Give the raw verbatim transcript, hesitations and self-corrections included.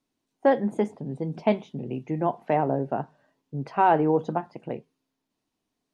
Certain systems intentionally do not fail over entirely automatically.